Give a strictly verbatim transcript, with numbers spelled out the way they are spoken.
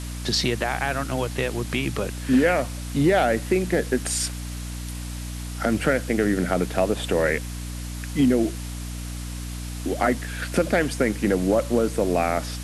to see it. I don't know what that would be, but yeah, yeah, I think it's. I'm trying to think of even how to tell the story. You know, I sometimes think, you know, what was the last